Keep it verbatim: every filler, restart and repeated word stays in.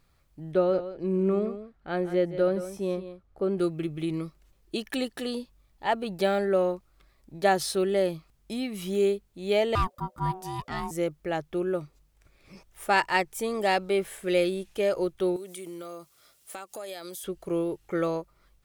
nu anzɛ dɔnsiɛ kɔ́ dɔ́ɓiɓinu. Iklikli ábidjǎ lɔ jasolɛ ívie yɛ́lɛ kɔ́kɔ́di anzɛ plato lɔ. Fa atíngá beflɛyí kɛ́ otowúdi nɔ fákɔ́yam sú klɔ.